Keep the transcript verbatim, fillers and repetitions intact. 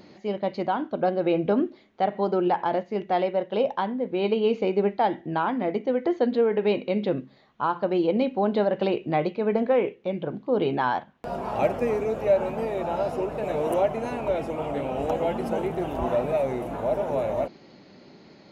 அரசியல் கட்சி தான் தொடங்க வேண்டும். தற்போதுள்ள அரசியல் தலைவர்களே அந்த வேலையை செய்துவிட்டால் நான் நடித்துவிட்டு சென்று விடுவேன் என்றும், ஆகவே என்னை போன்றவர்களை நடிக்க விடுங்கள் என்றும் கூறினார். அடுத்த இருபத்தி ஆறு வந்து நான் சொல்லிட்டேன், ஒரு வாட்டி தான் சொல்ல முடியும், ஒவ்வொரு வாட்டி சொல்லிட்டு இருக்கக்கூடாது. அது வர